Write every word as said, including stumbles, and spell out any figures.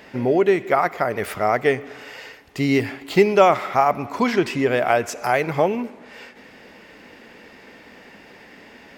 Mode, gar keine Frage. Die Kinder haben Kuscheltiere als Einhorn.